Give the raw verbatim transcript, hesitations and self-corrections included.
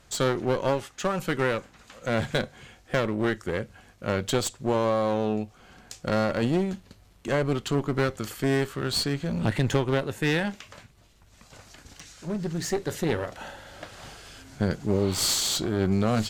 So, well, I'll try and figure out uh, how to work that. Uh, just while, uh, are you able to talk about the fair for a second? I can talk about the fair. When did we set the fair up? It was in nineteen